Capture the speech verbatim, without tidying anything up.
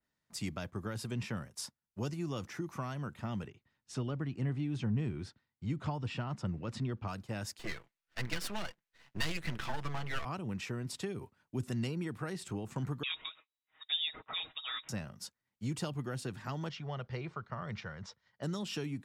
To you by Progressive Insurance. Whether you love true crime or comedy, celebrity interviews or news, you call the shots on what's in your podcast queue. And guess what? Now you can call them on your auto insurance too with the Name Your Price tool from Progressive Sounds. You tell Progressive how much you want to pay for car insurance, and they'll show you